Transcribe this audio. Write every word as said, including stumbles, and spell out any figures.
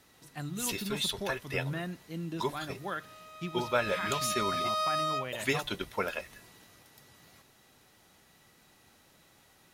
Ses feuilles sont alternes, gaufrées, ovales lancéolées, couvertes de poils raides.